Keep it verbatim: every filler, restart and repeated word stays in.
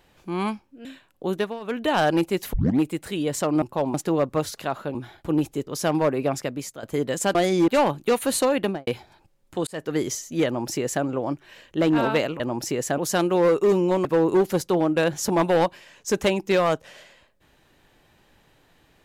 Mm. Och det var väl där nittiotvå nittiotre som de kom, stora börskraschen på nittio, och sen var det ganska bistra tider. Så att, ja, jag försörjde mig på sätt och vis genom C S N-lån länge ja. och väl genom C S N. Och sen då ung och oförstående som man var, så tänkte jag att